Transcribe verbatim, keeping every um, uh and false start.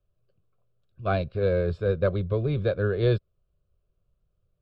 like uh, so that we believe that there is